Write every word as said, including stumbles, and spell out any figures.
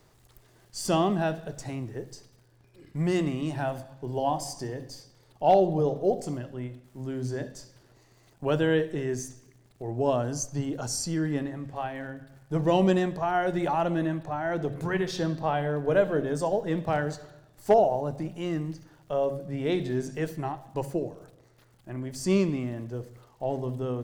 Some have attained it. Many have lost it. All will ultimately lose it. Whether it is or was the Assyrian Empire, the Roman Empire, the Ottoman Empire, the British Empire, whatever it is, all empires fall at the end of the ages, if not before. And we've seen the end of all of those